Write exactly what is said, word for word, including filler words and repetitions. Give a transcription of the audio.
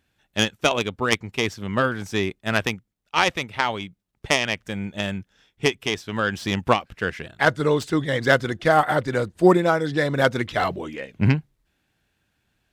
and it felt like a break in case of emergency. And I think I think Howie panicked and, and hit case of emergency and brought Patricia in. After those two games, after the Cow, after the 49ers game and after the Cowboy game. Mm-hmm.